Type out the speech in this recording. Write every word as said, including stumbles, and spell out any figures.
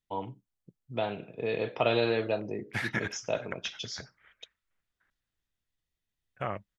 Tamam. Ben e, paralel evrende gitmek isterdim açıkçası. Tamam.